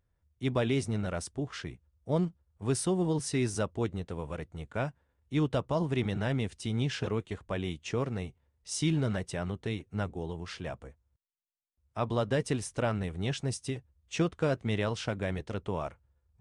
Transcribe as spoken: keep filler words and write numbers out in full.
И болезненно распухший, он высовывался из-за поднятого воротника и утопал временами в тени широких полей черной, сильно натянутой на голову шляпы. Обладатель странной внешности четко отмерял шагами тротуар,